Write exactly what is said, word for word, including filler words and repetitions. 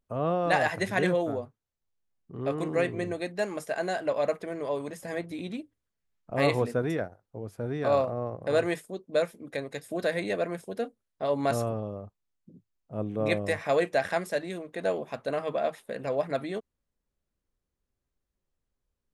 اه، لا احدفها عليه تحدفها. هو، اكون قريب منه امم. جدا. مثلا انا لو قربت منه قوي ولسه همد ايدي اه، هو هيفلت. سريع، هو سريع. اه، اه، اه. فبرمي فوت برف... كان كانت فوطه، هي برمي فوطه اقوم ماسكه. اه، جبت الله. حوالي بتاع خمسه ليهم كده وحطيناها بقى في اللي هو احنا بيهم.